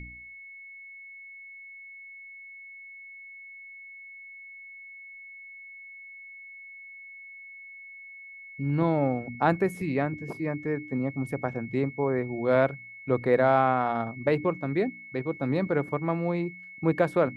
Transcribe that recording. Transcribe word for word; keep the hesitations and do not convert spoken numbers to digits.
No, antes sí, antes sí, antes tenía como ese pasatiempo de jugar lo que era béisbol también, béisbol también, pero de forma muy, muy casual.